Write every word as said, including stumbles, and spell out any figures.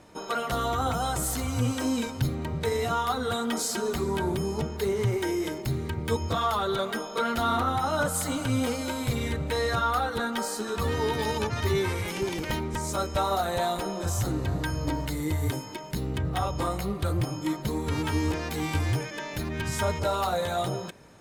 प्रणासी दयालं स्वरूपे तुकालं प्रणासी दयालं स्वरूपे सदायं संगे अभंगं विभूति सदायं